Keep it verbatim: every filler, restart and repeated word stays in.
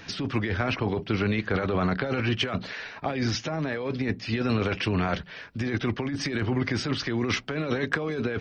supruge haškog optuženika Radovana Karadžića, a iz stana je odnijet jedan računar. Direktor policije Republike Srpske Uroš Pena rekao je da je